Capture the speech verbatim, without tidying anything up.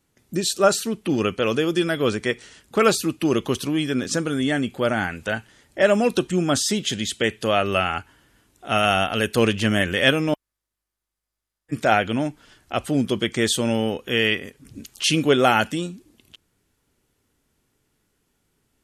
La struttura, però, devo dire una cosa, che quella struttura costruita sempre negli anni quaranta era molto più massiccia rispetto alla, a, alle Torri Gemelle. Erano pentagono, appunto perché sono eh, cinque lati,